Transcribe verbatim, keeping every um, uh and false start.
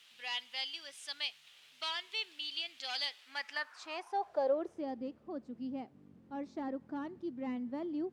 brand value इस समय बानवे मिलियन डॉलर मतलब छह सौ करोड़ से अधिक हो चुकी है और शाहरुख खान की ब्रांड वैल्यू